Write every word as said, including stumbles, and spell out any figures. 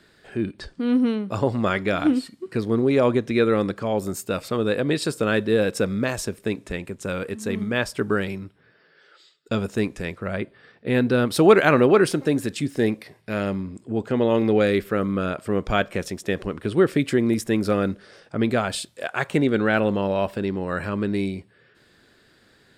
hoot. Mm-hmm. Oh my gosh. Because when we all get together on the calls and stuff, some of the, I mean, it's just an idea. It's a massive think tank. It's a, it's mm-hmm. a master brain of a think tank, right? And um, so what, are, I don't know, what are some things that you think um, will come along the way from uh, from a podcasting standpoint? Because we're featuring these things on, I mean, gosh, I can't even rattle them all off anymore. How many